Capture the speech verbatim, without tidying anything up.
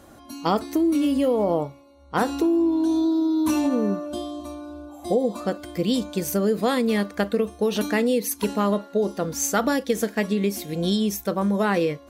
«Ату ее! Ату!» Хохот, крики, завывания, от которых кожа коней вскипала потом, собаки заходились в неистовом лае.